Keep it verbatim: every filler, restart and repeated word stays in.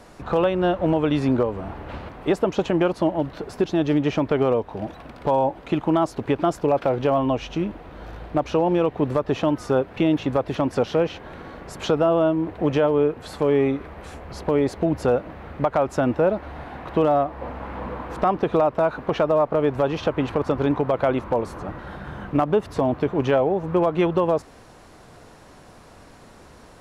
Kolejne umowy leasingowe. Jestem przedsiębiorcą od stycznia dziewięćdziesiątego roku. Po kilkunastu, piętnastu latach działalności na przełomie roku dwa tysiące piątego i dwa tysiące szóstego sprzedałem udziały w swojej, w swojej spółce Bakal Center, która w tamtych latach posiadała prawie dwadzieścia pięć procent rynku bakali w Polsce. Nabywcą tych udziałów była giełdowa